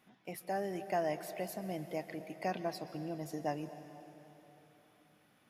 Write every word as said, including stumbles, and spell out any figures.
Está dedicada expresamente a criticar las opiniones de David.